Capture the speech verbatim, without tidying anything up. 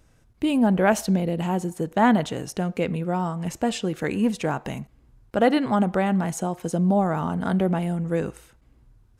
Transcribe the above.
Being underestimated has its advantages, don't get me wrong, especially for eavesdropping, but I didn't want to brand myself as a moron under my own roof.